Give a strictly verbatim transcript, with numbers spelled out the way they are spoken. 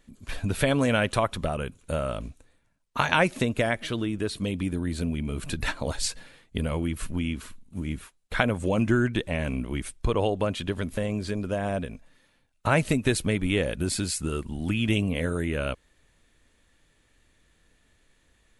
the family and I talked about it. Um, I, I think actually this may be the reason we moved to Dallas. You know, we've we've we've kind of wondered, and we've put a whole bunch of different things into that, and I think this may be it. This is the leading area.